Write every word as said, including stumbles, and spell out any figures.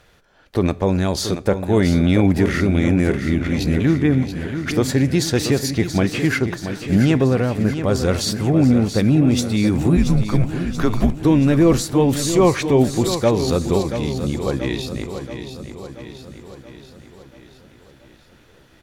то наполнялся такой неудержимой энергией жизнелюбием, что среди соседских мальчишек не было равных по озорству, неутомимости и выдумкам, как будто он наверстывал все, что упускал за долгие дни болезни.